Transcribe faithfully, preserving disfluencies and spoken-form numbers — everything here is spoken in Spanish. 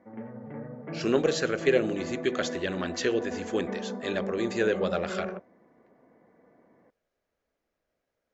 Su nombre se refiere al municipio castellano-manchego de Cifuentes, en la provincia de Guadalajara.